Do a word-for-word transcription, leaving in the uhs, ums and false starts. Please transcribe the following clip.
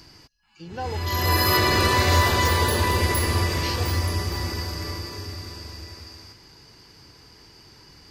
i naloxone